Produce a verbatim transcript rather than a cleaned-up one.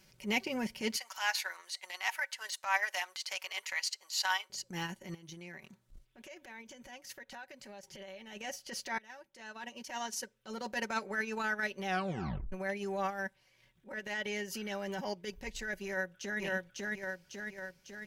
connecting with kids in classrooms in an effort to inspire them to take an interest in science, math, and engineering. Okay, Barrington, thanks for talking to us today. And I guess to start out, uh, why don't you tell us a, a little bit about where you are right now and where you are, where that is, you know, in the whole big picture of your journey, your journey, your journey, your journey.